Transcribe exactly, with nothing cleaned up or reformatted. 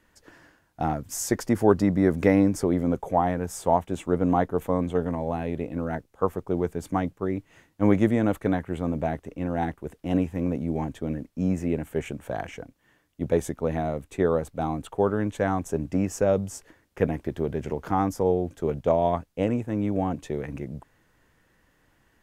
Uh, sixty-four D B of gain, so even the quietest, softest ribbon microphones are going to allow you to interact perfectly with this mic pre. And we give you enough connectors on the back to interact with anything that you want to in an easy and efficient fashion. You basically have T R S balanced quarter inch outs and D subs connected to a digital console, to a D A W, anything you want to, and get